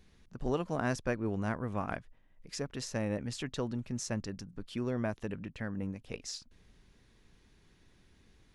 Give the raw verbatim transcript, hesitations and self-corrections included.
The political aspect we will not revive, except to say that Mister Tilden consented to the peculiar method of determining the case.